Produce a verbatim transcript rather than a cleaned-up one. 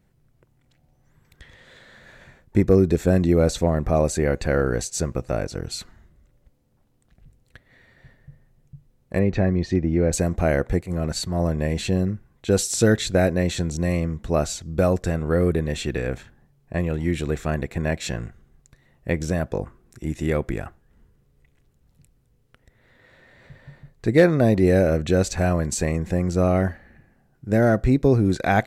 People who defend U S foreign policy are terrorist sympathizers. Anytime you see the U S empire picking on a smaller nation, just search that nation's name plus Belt and Road Initiative, and you'll usually find a connection. Example, Ethiopia. To get an idea of just how insane things are, there are people whose actual